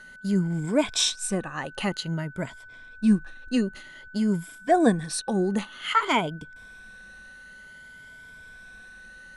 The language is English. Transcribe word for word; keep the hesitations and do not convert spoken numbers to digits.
"You wretch," said I, catching my breath. You, you, you villainous old hag!"